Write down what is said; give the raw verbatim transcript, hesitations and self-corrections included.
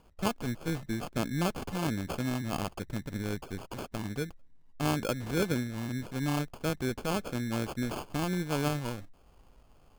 Captain Frisbee spent much time with Banana after Pimpernel responded, and observing ones remarked that the attraction was Miss Connie Vallejo.